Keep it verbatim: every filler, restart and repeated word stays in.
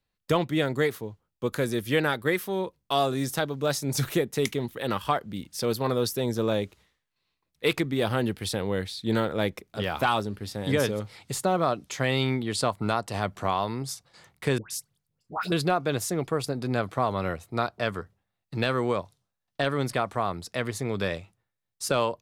don't be ungrateful, because if you're not grateful, all these type of blessings will get taken in a heartbeat. So it's one of those things that, like, it could be a hundred percent worse, you know, like a yeah. thousand percent. You gotta, so, it's not about training yourself not to have problems, because there's not been a single person that didn't have a problem on earth. Not ever. It never will. Everyone's got problems every single day. So